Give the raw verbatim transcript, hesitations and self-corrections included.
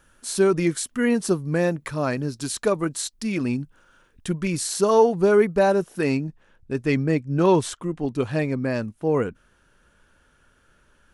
So the experience of mankind has discovered stealing to be so very bad a thing that they make no scruple to hang a man for it.